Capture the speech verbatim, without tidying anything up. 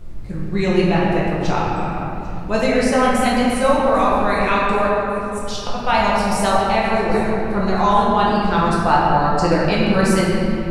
could really benefit from Shopify. Whether you're selling scented soap or offering outdoor, Shopify helps you sell everywhere, from their all-in-one e-commerce platform to their in-person